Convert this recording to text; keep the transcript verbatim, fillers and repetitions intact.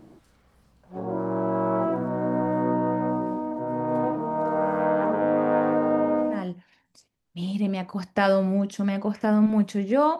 Mire, me ha costado mucho, me ha costado mucho. Yo